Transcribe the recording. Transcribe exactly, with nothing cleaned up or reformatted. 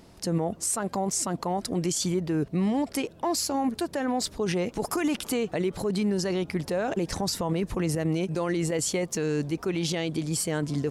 cinquante cinquante ont décidé de monter ensemble totalement ce projet pour collecter les produits de nos agriculteurs, les transformer pour les amener dans les assiettes des collégiens et des lycéens d'Île-de-France.